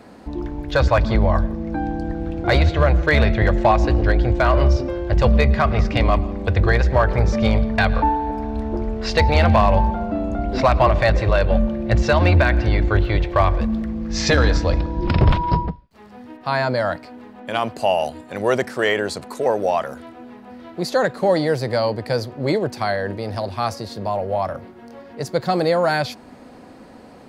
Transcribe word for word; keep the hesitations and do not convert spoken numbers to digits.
Just like you are. I used to run freely through your faucet and drinking fountains until big companies came up with the greatest marketing scheme ever. Stick me in a bottle, slap on a fancy label, and sell me back to you for a huge profit. Seriously. Hi, I'm Eric. And I'm Paul, and we're the creators of Core Water. We started Core years ago because we were tired of being held hostage to bottled water. It's become an irrational